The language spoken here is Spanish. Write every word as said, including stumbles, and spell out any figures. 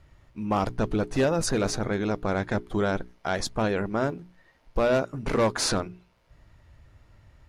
Marta Plateada se las arregla para capturar a Spider-Man para Roxxon.